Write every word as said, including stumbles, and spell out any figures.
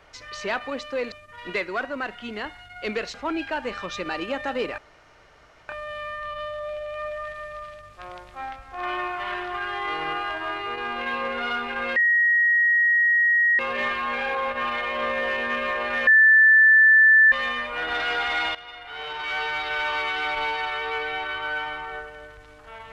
Se ha puesto el de Eduardo Marquina en versfónica de José María Tavera.